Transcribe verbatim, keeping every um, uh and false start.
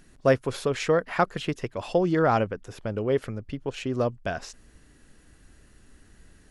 Life was so short, how could she take a whole year out of it to spend away from the people she loved best?